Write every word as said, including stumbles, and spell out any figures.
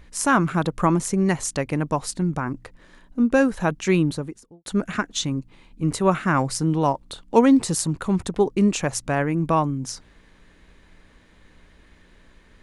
Sam had a promising nest egg in a Boston bank, and both had dreams of its ultimate hatching into a house and lot, or into some comfortable interest-bearing bonds.